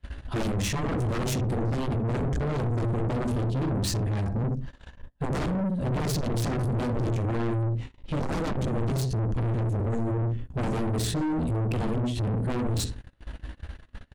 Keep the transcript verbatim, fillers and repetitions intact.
I am sure they should complain about twelve that were both like you, said Hatton. And then, addressing himself again to Jerome, he led up to a distant part of the room, where they were soon engaged in earnest.